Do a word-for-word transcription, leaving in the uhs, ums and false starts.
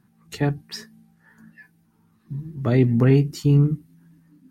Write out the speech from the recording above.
kept vibrating